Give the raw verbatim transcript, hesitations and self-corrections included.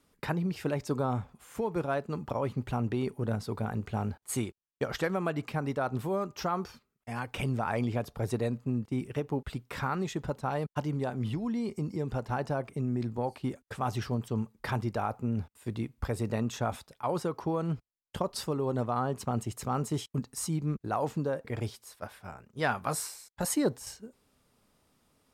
Kann ich mich vielleicht sogar vorbereiten und brauche ich einen Plan B oder sogar einen Plan C? Ja, stellen wir mal die Kandidaten vor. Trump, ja, kennen wir eigentlich als Präsidenten. Die Republikanische Partei hat ihm ja im Juli in ihrem Parteitag in Milwaukee quasi schon zum Kandidaten für die Präsidentschaft auserkoren. Trotz verlorener Wahl zwanzig zwanzig und sieben laufender Gerichtsverfahren. Ja, was passiert?